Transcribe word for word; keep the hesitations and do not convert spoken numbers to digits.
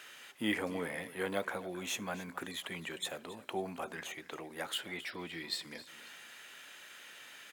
이 경우에 연약하고 의심하는 그리스도인조차도 도움받을 수 있도록 약속이 주어져 있으며